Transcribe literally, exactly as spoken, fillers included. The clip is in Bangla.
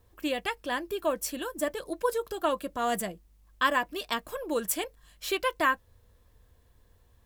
প্রক্রিয়াটা ক্লান্তিকর ছিল যাতে উপযুক্ত কাউকে পাওয়া যায়, আর আপনি এখন বলছেন সেটা টাক